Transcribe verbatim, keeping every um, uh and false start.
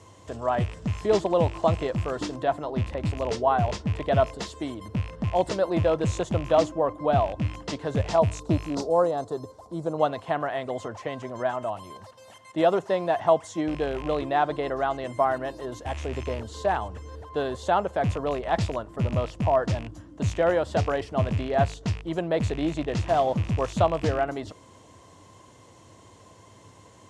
and right. Feels a little clunky at first and definitely takes a little while to get up to speed. Ultimately though, this system does work well because it helps keep you oriented even when the camera angles are changing around on you. The other thing that helps you to really navigate around the environment is actually the game's sound. The sound effects are really excellent for the most part, and the stereo separation on the D S even makes it easy to tell where some of your enemies